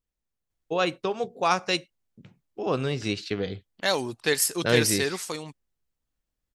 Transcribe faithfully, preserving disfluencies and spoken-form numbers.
Pô, aí toma o quarto aí. Pô, não existe, velho. É, o, terce- o Não terceiro existe. foi um